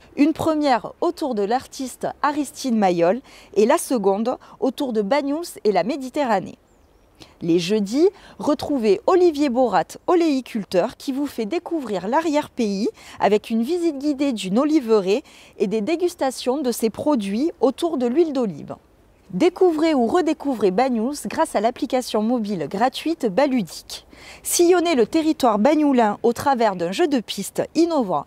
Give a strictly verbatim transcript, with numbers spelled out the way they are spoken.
Une première autour de l'artiste Aristide Maillol et la seconde autour de Banyuls et la Méditerranée. Les jeudis, retrouvez Olivier Borat, oléiculteur, qui vous fait découvrir l'arrière-pays avec une visite guidée d'une oliveraie et des dégustations de ses produits autour de l'huile d'olive. Découvrez ou redécouvrez Banyuls grâce à l'application mobile gratuite Baludique. Sillonnez le territoire bagnoulin au travers d'un jeu de piste innovant